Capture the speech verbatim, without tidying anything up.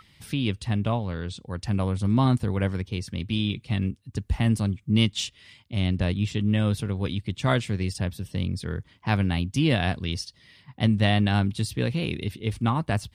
fee of ten dollars or ten dollars a month or whatever the case may be. It can it depends on your niche, and uh, you should know sort of what you could charge for these types of things, or have an idea at least. And then um, just be like, hey, if if not, that's